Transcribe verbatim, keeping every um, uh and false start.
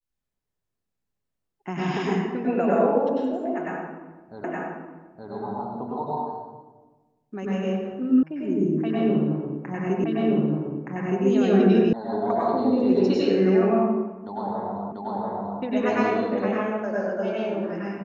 À, Trung Độ Trung Quốc hả? Ừ, ừ đúng rồi, Trung Quốc. Mày cái gì hay mùi ai cái hay mùi ai cái gì mà như đi không đi lịch sự đúng không? Đúng rồi, đúng rồi, đúng rồi. Phim này hay, phim này hay, tớ tớ nghe rồi hay.